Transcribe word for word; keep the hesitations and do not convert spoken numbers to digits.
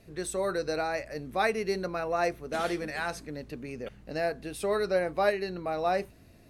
disorder that I invited into my life without even asking it to be there. And that disorder that I invited into my life